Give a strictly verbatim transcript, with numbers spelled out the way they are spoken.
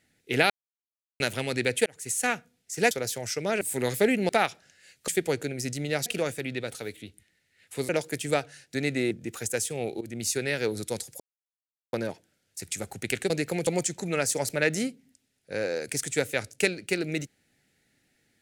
Et là, on a vraiment débattu, alors que c'est ça, c'est là sur l'assurance chômage, il aurait fallu de ma part. Quand je fais pour économiser dix milliards, qu'il aurait fallu débattre avec lui. Faudrait, alors que tu vas donner des, des prestations aux, aux démissionnaires et aux auto-entrepreneurs, c'est que tu vas couper quelque chose. Comment, comment tu coupes dans l'assurance maladie? euh, Qu'est-ce que tu vas faire? Quel, quel médicament